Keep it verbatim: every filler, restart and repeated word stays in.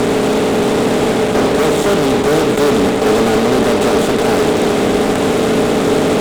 Gwelsom ni bob dim oedd yn amlwg ar draws y cae.